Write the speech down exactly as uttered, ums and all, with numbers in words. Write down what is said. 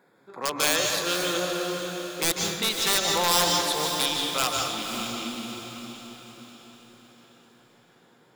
Promesse et tous tes serments sont disparus.